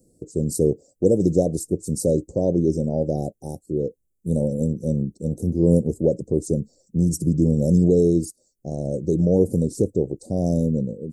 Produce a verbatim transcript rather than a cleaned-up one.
So whatever the job description says probably isn't all that accurate, you know, and, and, and congruent with what the person needs to be doing anyways. Uh, they morph and they shift over time, and it,